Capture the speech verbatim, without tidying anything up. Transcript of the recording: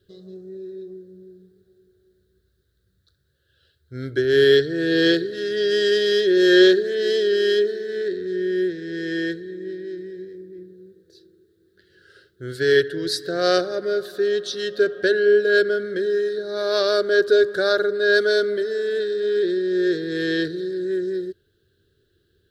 Bet vetustam fecit pellem meam et carnem meam